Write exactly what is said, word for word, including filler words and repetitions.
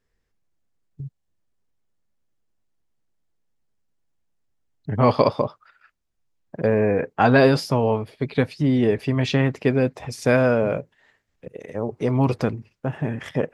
آه، علاء يا اسطى، هو الفكرة في في مشاهد كده تحسها امورتال